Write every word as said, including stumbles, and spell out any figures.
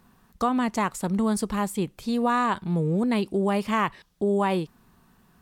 ก็มาจากสำนวนสุภาษิตที่ว่าหมูในอวยค่ะอวย